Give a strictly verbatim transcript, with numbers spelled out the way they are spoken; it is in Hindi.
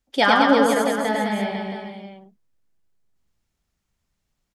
क्या हो सकता है?